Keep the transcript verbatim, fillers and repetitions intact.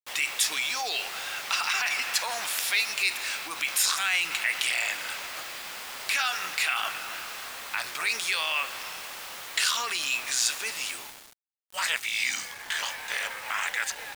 Did to you? I don't think it will be trying again. Come, come, and bring your colleagues with you. What have you got there, maggot?